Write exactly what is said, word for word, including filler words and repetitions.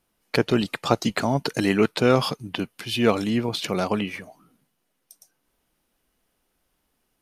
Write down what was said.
Catholique pratiquante, elle est l'auteure de plusieurs livres sur la religion.